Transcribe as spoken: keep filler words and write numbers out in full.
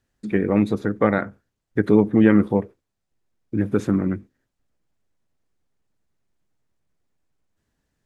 que vamos a hacer para que todo fluya mejor en esta semana.